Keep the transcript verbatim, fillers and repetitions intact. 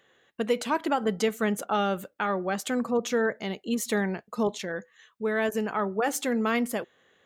But they talked about the difference of our Western culture and Eastern culture, whereas in our Western mindset,